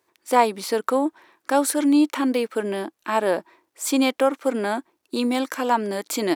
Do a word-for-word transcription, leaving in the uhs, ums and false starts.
जाय बिसोरखौ गावसोरनि थान्दैफोरनो आरो सिनेटरफोरनो इमेल खालामनो थिनो।